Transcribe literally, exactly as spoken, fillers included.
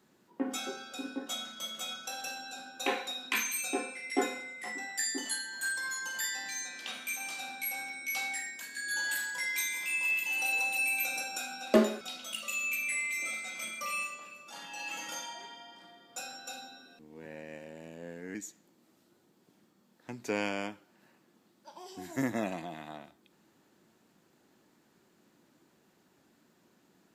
Where's Hunter?